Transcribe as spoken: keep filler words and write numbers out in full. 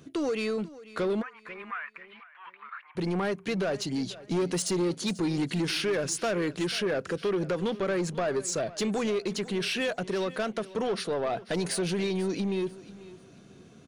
территорию. Колыма принимает предателей. И это стереотипы или клише, старые клише, от которых давно пора избавиться. Тем более эти клише от релокантов прошлого. Они, к сожалению, имеют